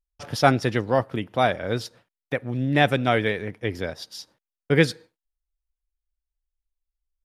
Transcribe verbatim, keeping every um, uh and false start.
percentage of Rocket League players that will never know that it exists. Because